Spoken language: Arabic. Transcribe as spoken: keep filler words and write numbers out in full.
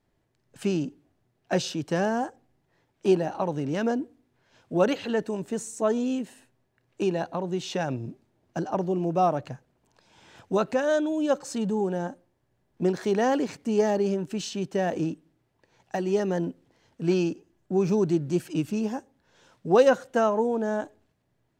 في الشتاء إلى أرض اليمن، ورحلة في الصيف إلى أرض الشام الأرض المباركة. وكانوا يقصدون من خلال اختيارهم في الشتاء اليمن لوجود الدفء فيها، ويختارون